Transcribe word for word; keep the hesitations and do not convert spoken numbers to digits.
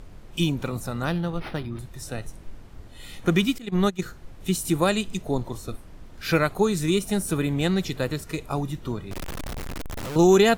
и Интернационального союза писателей. Победитель многих фестивалей и конкурсов, широко известен современной читательской аудитории. Лауреат